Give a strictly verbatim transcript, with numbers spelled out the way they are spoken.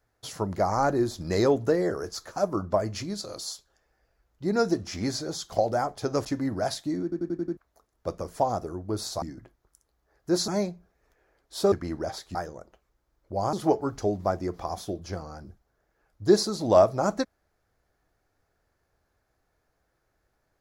from God is nailed there. It's covered by Jesus. Do you know that Jesus called out to the to be rescued, but the Father was silent? This is so to be rescued silent. Why? This is what we're told by the Apostle John. This is love, not that